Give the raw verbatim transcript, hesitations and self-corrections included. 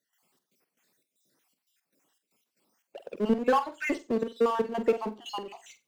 No, pues no, no tengo planes.